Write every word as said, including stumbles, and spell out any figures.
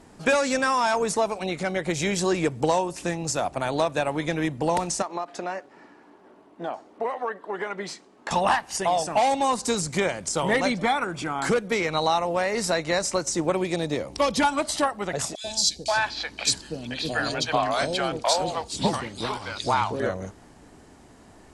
Bill, you know, I always love it when you come here because usually you blow things up, and I love that. Are we going to be blowing something up tonight? No. Well, we're, we're going to be collapsing oh, something. Almost as good. So maybe better, John. Could be in a lot of ways, I guess. Let's see. What are we going to do? Well, John, let's start with a classic, classic experiment. All right, John. Oh, oh, oh, wow. Yeah.